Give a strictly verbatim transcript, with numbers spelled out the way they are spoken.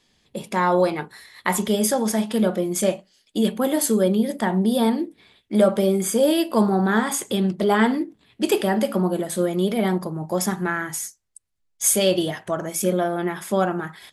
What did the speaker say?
Estaba bueno. Así que eso vos sabés que lo pensé. Y después los souvenirs también lo pensé como más en plan, viste que antes como que los souvenirs eran como cosas más serias, por decirlo de una forma.